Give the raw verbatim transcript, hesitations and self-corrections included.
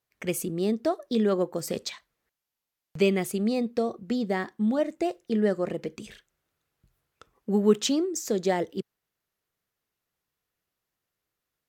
crecimiento y luego cosecha. De nacimiento, vida, muerte y luego repetir. Guguchim, Soyal y